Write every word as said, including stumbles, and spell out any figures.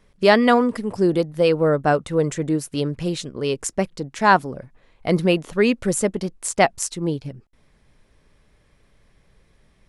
The unknown concluded they were about to introduce the impatiently expected traveler, and made three precipitate steps to meet him.